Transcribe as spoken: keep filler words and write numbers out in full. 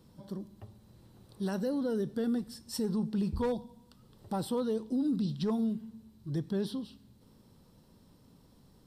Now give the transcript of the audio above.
la deuda de Pemex se duplicó, pasó de un billón de pesos